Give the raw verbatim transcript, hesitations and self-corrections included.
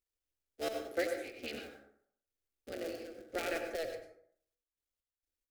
Well, first it came up when you brought up that